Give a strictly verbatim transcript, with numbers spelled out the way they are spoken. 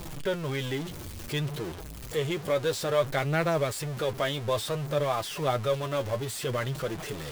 Mountain Willey କିନ୍ତୁ ଏହି ପ୍ରଦେଶର କାନାଡାବାସୀଙ୍କ ପାଇଁ ବସନ୍ତର ଆଶୁ ଆଗମନ ଭବିଷ୍ୟବାଣୀ କରିଥିଲେ।